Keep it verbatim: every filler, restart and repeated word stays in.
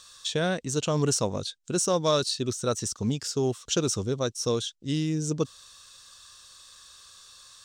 się i zacząłem rysować. Rysować ilustracje z komiksów, przerysowywać coś i zobaczyłem